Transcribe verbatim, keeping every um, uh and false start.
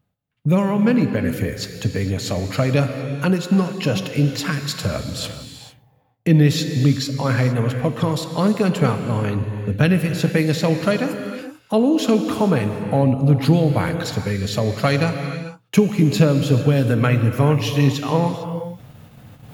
There are many benefits to being a sole trader, and it's not just in tax terms. In this week's I Hate Numbers podcast, I'm going to outline the benefits of being a sole trader. I'll also comment on the drawbacks to being a sole trader, talk in terms of where the main advantages are,